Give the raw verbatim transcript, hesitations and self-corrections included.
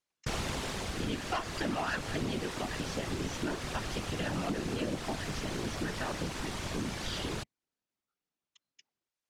Il est fortement imprégné de confucianisme, particulièrement le néo-confucianisme tardif de Sun Tzu.